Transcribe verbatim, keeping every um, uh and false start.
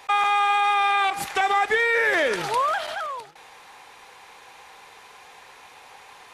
Автомобиль!